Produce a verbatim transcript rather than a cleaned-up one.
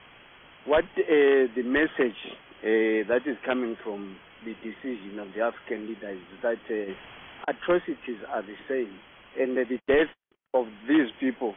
what uh, the message uh, that is coming from the decision of the African leaders is that uh, atrocities are the same, and uh, the death of these people